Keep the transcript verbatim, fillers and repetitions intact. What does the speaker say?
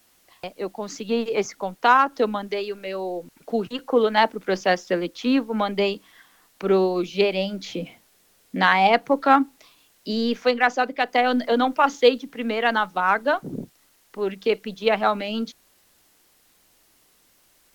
Eu consegui esse contato, eu mandei o meu currículo, né, para o processo seletivo, mandei para o gerente na época, e foi engraçado que até eu, eu não passei de primeira na vaga, porque pedia realmente